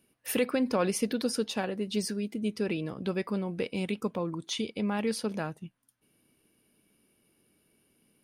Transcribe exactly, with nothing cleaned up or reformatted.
Frequentò l'Istituto Sociale dei Gesuiti di Torino, dove conobbe Enrico Paolucci e Mario Soldati.